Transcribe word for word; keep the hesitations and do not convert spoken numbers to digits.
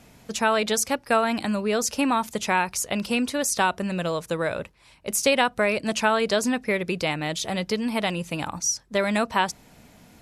The trolley just kept going, and the wheels came off the tracks and came to a stop in the middle of the road. It stayed upright, and the trolley doesn't appear to be damaged, and it didn't hit anything else. There were no passengers.